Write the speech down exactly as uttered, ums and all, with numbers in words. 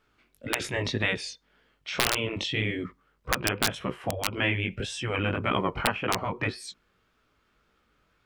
listening to this, trying to put their best foot forward, maybe pursue a little bit of a passion. I hope this